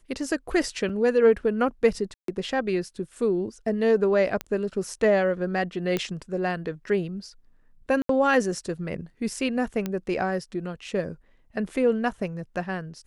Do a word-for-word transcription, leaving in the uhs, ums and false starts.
It is a question whether it were not better to be the shabbiest of fools, and know the way up the little stair of imagination to the land of dreams, than the wisest of men, who see nothing that the eyes do not show, and feel nothing that the hands